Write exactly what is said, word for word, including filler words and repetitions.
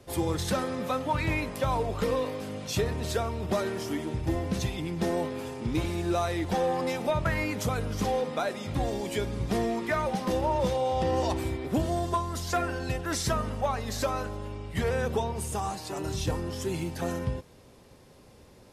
左山翻过一条河，千山万水永不寂寞。你来过，年华被传说，百里杜鹃不凋落。乌蒙山连着山外山，月光洒下了香水滩。